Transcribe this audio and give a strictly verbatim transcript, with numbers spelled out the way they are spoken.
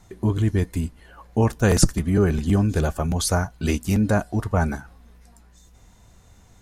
Ugly Betty, Horta escribió el guion de la famosa "Leyenda urbana".